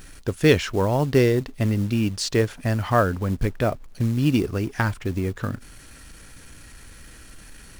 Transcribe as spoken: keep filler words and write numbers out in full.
The fish were all dead and indeed stiff and hard when picked up immediately after the occurrence.